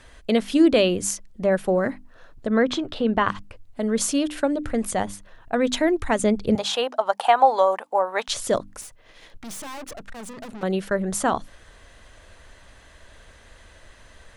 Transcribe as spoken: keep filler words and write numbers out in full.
In a few days, therefore, the merchant came back and received from the princess a return present in the shape of a camel load or rich silks, besides a present of money for himself.